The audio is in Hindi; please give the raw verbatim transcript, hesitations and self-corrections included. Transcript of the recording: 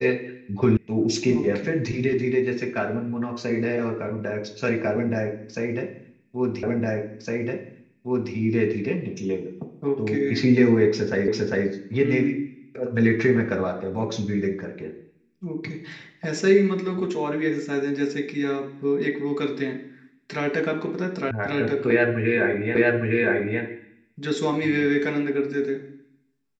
घुल, तो उसके लिए ओके। फिर धीरे धीरे जैसे कार्बन मोनोऑक्साइड है और carbon dioxide sorry carbon dioxide है वो कार्बन डाइऑक्साइड है वो धीरे धीरे निकलेगा। तो ओके। इसीलिए वो एक्सरसाइज एक्सरसाइज ये नेवी और मिलिट्री में करवाते हैं बॉक्स ब्रीदिंग करके। ओके। ऐसा ही मतलब कुछ और भी एक्सरसाइज हैं, जैसे कि आप एक वो करते हैं त्राटक, आपको पता है त्रा- नाटक त्राटक, तो यार मुझे आइडिया तो यार मुझे आइडिया जो स्वामी विवेकानंद करते थे।